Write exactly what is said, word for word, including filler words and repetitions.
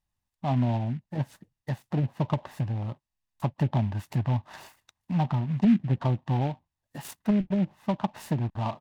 あの、エスエスプレッソカプセル買ってたんですけど、なんか現地で買うと、エスプレッソカプセルが